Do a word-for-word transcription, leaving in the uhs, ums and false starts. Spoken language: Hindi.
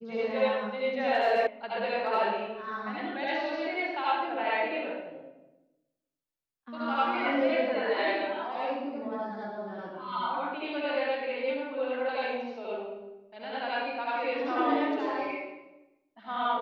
जिनसे जिंजर अदरक वाली है ना, मैं सोच रही थी काफी वैरायटी बनी तो काफी अच्छे से चल जाएगा ना। और बहुत ज्यादा हो जाता है। हाँ, और टी वगैरह के लिए मैं कूलर का यूज करूँ है ना, ताकि काफी अच्छा हो मुझे लगे। हाँ